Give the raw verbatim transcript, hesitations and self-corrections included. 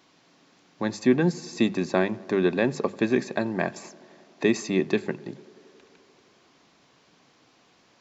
When students see design through the lens of physics and maths, they see it differently.